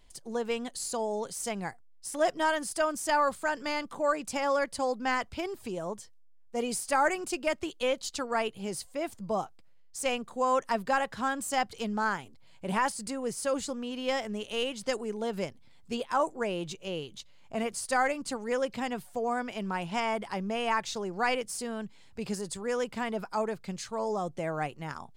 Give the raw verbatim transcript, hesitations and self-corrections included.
living soul singer. Slipknot and Stone Sour frontman Corey Taylor told Matt Pinfield that he's starting to get the itch to write his fifth book, saying, quote, "I've got a concept in mind. It has to do with social media and the age that we live in, the outrage age. And it's starting to really kind of form in my head. I may actually write it soon because it's really kind of out of control out there right now."